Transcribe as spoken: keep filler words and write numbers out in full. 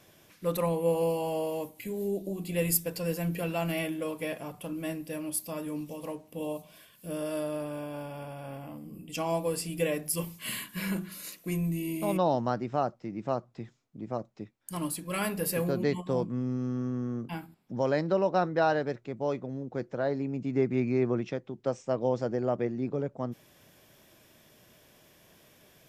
lo trovo più utile rispetto ad esempio all'anello, che attualmente è uno stadio un po' troppo, eh, diciamo così, grezzo. No, Quindi, no, ma di fatti, di fatti, di fatti. no, no, sicuramente se E ti ho detto, uno... mh, Eh, volendolo cambiare perché poi comunque tra i limiti dei pieghevoli c'è tutta sta cosa della pellicola e quant'altro.